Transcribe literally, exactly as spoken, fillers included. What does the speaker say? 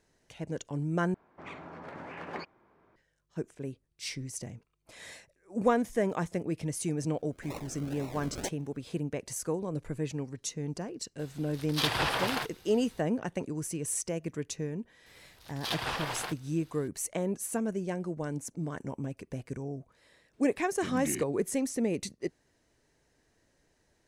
Cabinet on Monday, hopefully Tuesday. One thing I think we can assume is not all pupils in year one to ten will be heading back to school on the provisional return date of November fifteenth. If anything, I think you will see a staggered return uh, across the year groups, and some of the younger ones might not make it back at all. When it comes to high school, it seems to me it, it